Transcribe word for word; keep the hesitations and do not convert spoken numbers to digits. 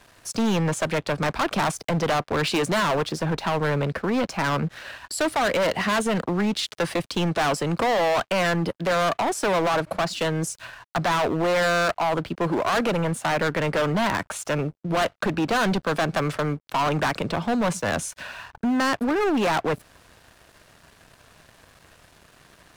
Steen, the subject of my podcast, ended up where she is now, which is a hotel room in Koreatown. So far, it hasn't reached the fifteen thousand goal, and there are also a lot of questions about where all the people who are getting inside are going to go next, and what could be done to prevent them from falling back into homelessness. Matt, where are we at with